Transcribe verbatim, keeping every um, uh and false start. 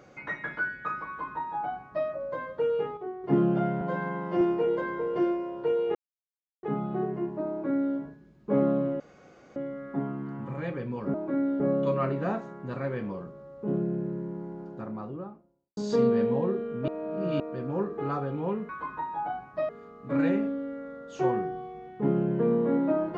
Re bemol, tonalidad de re bemol. La armadura, si bemol, mi bemol, la bemol, re, sol.